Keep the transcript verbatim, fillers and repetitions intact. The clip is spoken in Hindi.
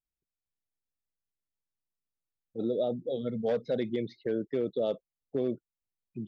मतलब आप अगर बहुत सारे गेम्स खेलते हो तो आपको